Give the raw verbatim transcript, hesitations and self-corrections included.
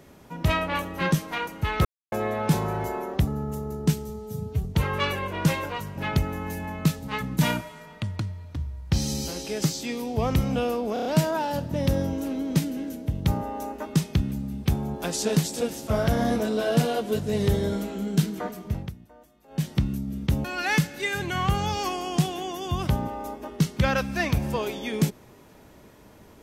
Guess you wonder where I've been. I searched to find the love within. Let you know, got a thing for you.